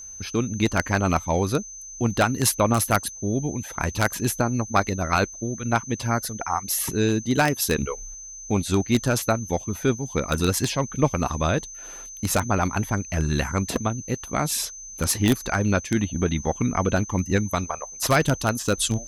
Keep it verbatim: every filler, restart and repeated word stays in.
Stunden geht da keiner nach Hause. Und dann ist donnerstags Probe und freitags ist dann nochmal Generalprobe nachmittags und abends äh, die Live-Sendung. Und so geht das dann Woche für Woche. Also das ist schon Knochenarbeit. Ich sag mal, am Anfang erlernt man etwas. Das hilft einem natürlich über die Wochen, aber dann kommt irgendwann mal noch ein zweiter Tanz dazu.